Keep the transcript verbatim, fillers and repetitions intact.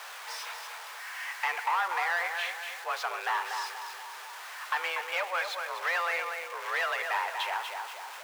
And our marriage was a mess. I mean, it was really, really bad, Jeff.